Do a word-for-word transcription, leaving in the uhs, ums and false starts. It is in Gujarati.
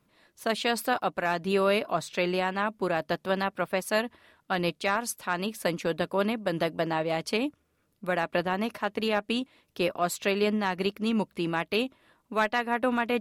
સશસ્ત્ર અપરાધીઓએ ઓસ્ટ્રેલિયાના પુરાતત્વના પ્રોફેસર અને ચાર સ્થાનિક સંશોધકોને બંધક બનાવ્યા છે. વડાપ્રધાને ખાતરી આપી કે ઓસ્ટ્રેલિયન નાગરિકની મુક્તિ માટે વાટાઘાટો માટે